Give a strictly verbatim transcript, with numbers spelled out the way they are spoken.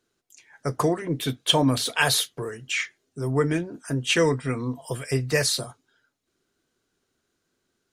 According to Thomas Asbridge, the women and children of Edessa